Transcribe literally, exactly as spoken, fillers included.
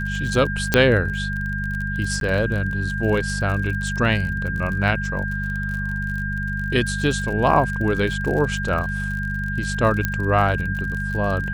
"She's upstairs," he said, and his voice sounded strained and unnatural. "It's just a loft where they store stuff." He started to ride into the flood.